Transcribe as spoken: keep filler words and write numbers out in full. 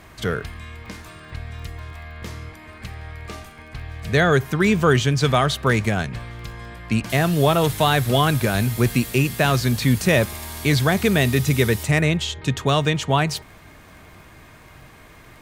There are three versions of our spray gun. The M one oh five wand gun with the eight thousand two tip is recommended to give a ten inch to twelve inch wide